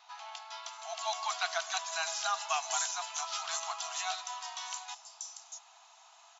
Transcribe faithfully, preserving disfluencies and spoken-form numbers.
okokota kakati na zamba par exemple na forêt équatoriale